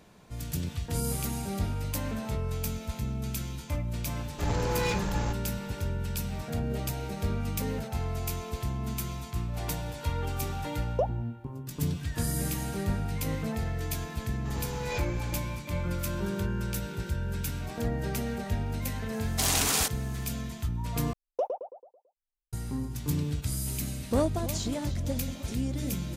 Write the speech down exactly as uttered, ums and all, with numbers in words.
Popatrz, jak te tiry